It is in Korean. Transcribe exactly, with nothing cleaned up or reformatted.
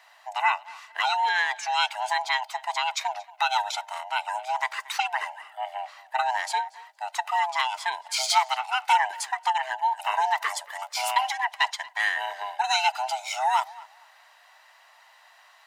오늘은 에이비에이 주의 경선장 투표장이 천육백여 곳이 있다는데 여기에다 다 투입을 한 거예요. 그러고 나서 뭐 투표 현장에서 지지자들을 일대일로 설득을 하고 여론을 계속하는 지상전을 펼쳤는데 그러니까 이게 굉장히 유효한